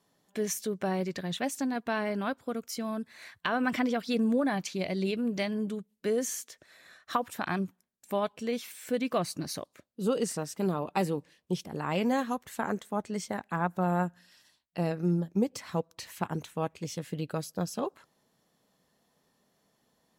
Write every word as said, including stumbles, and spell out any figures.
bist du bei Die drei Schwestern dabei, Neuproduktion. Aber man kann dich auch jeden Monat hier erleben, denn du bist hauptverantwortlich für die Gostner Soap. So ist das, genau. Also nicht alleine Hauptverantwortliche, aber ähm, mit Hauptverantwortliche für die Gostner Soap.